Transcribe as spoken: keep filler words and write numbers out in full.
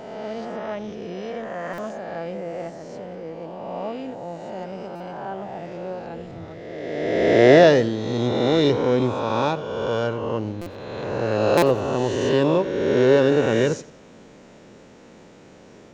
lo que estamos haciendo y obviamente también